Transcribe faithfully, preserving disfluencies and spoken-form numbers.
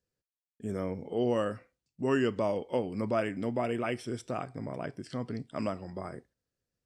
you know, or worry about, oh, nobody nobody likes this stock, nobody likes this company, I'm not going to buy it.